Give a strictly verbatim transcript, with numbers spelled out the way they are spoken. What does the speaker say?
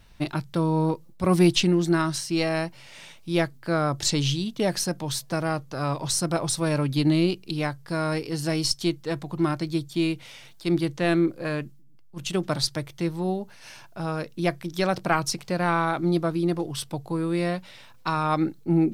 A to pro většinu z nás je, jak přežít, jak se postarat o sebe, o svoje rodiny, jak zajistit, pokud máte děti, těm dětem určitou perspektivu, jak dělat práci, která mě baví nebo uspokojuje. A